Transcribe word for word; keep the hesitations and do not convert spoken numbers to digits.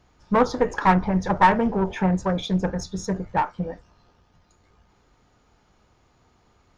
Most of its contents are bilingual translations of a specific document.